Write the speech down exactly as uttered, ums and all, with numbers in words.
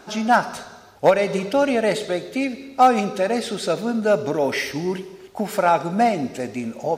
imaginat. Ori editorii respectivi au interesul să vândă broșuri cu fragmente din